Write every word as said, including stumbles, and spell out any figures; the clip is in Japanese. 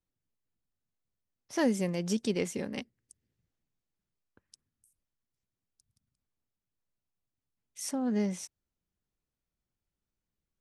そうですよね。時期ですよね。そうです。